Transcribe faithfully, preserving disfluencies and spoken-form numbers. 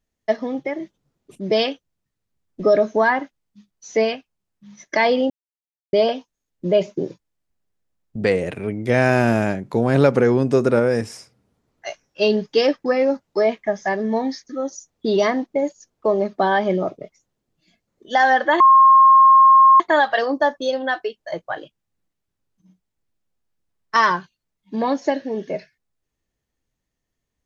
Hunter, B. God of War, C. Skyrim, D. Destiny. Verga, ¿cómo es la pregunta otra vez? ¿En qué juegos puedes cazar monstruos gigantes con espadas enormes? La verdad, hasta la pregunta tiene una pista de cuál es. A. Monster Hunter.